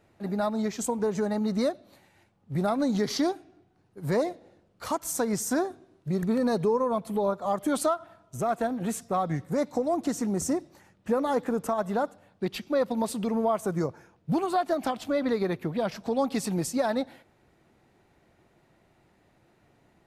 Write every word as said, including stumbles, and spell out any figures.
Yani binanın yaşı son derece önemli diye. Binanın yaşı ve kat sayısı birbirine doğru orantılı olarak artıyorsa zaten risk daha büyük. Ve kolon kesilmesi, plana aykırı tadilat ve çıkma yapılması durumu varsa diyor. Bunu zaten tartışmaya bile gerek yok. Yani şu kolon kesilmesi, yani